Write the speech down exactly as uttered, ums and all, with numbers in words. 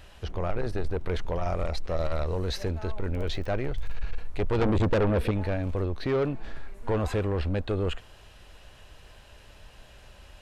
Escolares, desde preescolar hasta adolescentes preuniversitarios, que pueden visitar una finca en producción, conocer los métodos